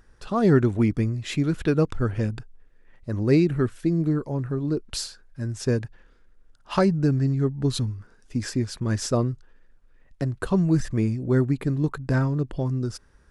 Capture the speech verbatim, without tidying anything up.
Tired of weeping, she lifted up her head, and laid her finger on her lips, and said, "Hide them in your bosom, Theseus my son, and come with me where we can look down upon the